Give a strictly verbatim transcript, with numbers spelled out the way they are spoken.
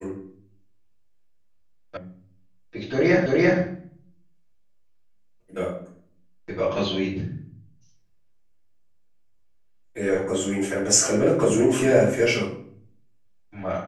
فيكتوريا. لا. يبقى قزوين. هي قزوين فعلا، بس خلي بالك قزوين فيها فيها شرق. ما